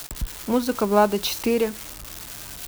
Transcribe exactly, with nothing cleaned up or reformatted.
музыка влада четыре